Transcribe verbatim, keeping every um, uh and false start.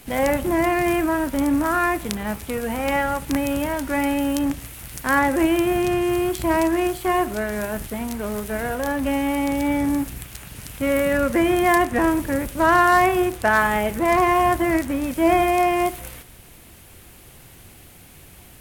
There's nary one of them large enough to help me a grain. I wish, I wish I were a single girl again. To be a drunkard's wife, I'd rather be dead.